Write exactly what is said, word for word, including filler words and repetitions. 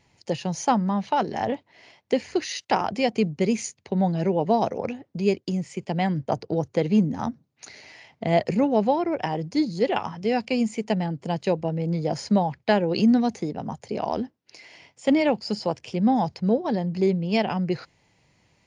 som sammanfaller. Det första det är att det är brist på många råvaror. Det ger incitament att återvinna. Eh, råvaror är dyra. Det ökar incitamenten att jobba med nya smartare och innovativa material. Sen är det också så att klimatmålen blir mer ambitiösa.